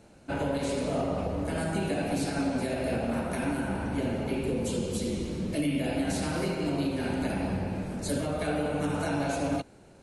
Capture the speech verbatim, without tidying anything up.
Kolesterol karena tidak bisa menjaga makanan yang dikonsumsi. Hendaknya saling mengingatkan. Sebab kalau rumah tangga suami